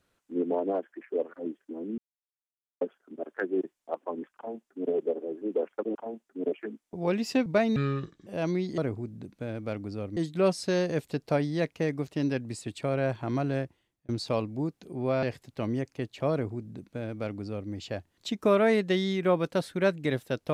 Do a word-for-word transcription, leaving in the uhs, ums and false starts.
میمانه از کشورهای اسلامی از مرکز افغانستان در غزنی در سرحد میشیم. والی صاحب بین امی هود برگزار اجلاس افتتاحیه که گفتین در بیست و چهارم حمل امسال بود و اختتامیه که چهارم هود برگزار میشه. چی کارهای در این رابطه صورت گرفته تا